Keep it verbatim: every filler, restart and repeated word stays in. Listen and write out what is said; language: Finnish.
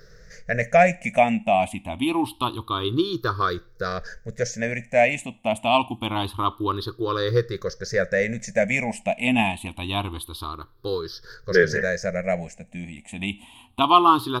Ja ne kaikki kantaa sitä virusta, joka ei niitä haittaa, mutta jos ne yrittää istuttaa sitä alkuperäisrapua, niin se kuolee heti, koska sieltä ei nyt sitä virusta enää sieltä järvestä saada pois, koska niin, sitä ei saada ravuista tyhjiksi. Eli tavallaan sillä